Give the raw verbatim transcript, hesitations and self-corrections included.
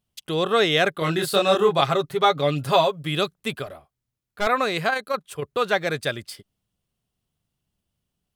ଷ୍ଟୋରର air କଣ୍ଡିସନରରୁ ବାହାରୁଥିବା ଗନ୍ଧ ବିରକ୍ତିକର, କାରଣ ଏହା ଏକ ଛୋଟ ଜାଗାରେ ଚାଲିଛି।